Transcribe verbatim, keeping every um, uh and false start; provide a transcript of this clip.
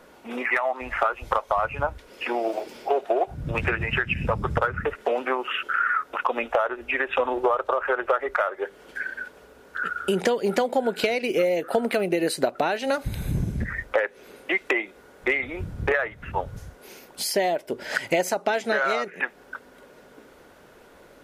e enviar uma mensagem para a página que o robô, uma inteligência artificial por trás, responde os, os comentários e direciona o usuário para realizar a recarga. Então, então como, que é ele, é, como que é o endereço da página? É BiPay, B I P A Y. Certo. Essa página é... é...